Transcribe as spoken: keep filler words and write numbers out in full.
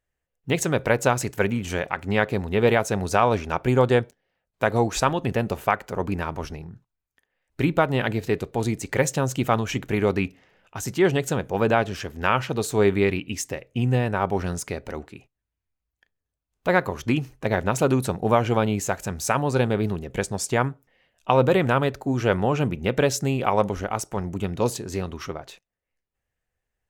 Nechceme predsa si tvrdiť, že ak nejakému neveriacemu záleží na prírode, tak ho už samotný tento fakt robí nábožným. Prípadne, ak je v tejto pozícii kresťanský fanúšik prírody, asi tiež nechceme povedať, že vnáša do svojej viery isté iné náboženské prvky. Tak ako vždy, tak aj v nasledujúcom uvažovaní sa chcem samozrejme vyhnúť nepresnostiam, ale beriem námietku, že môžem byť nepresný alebo že aspoň budem dosť zjednodušovať.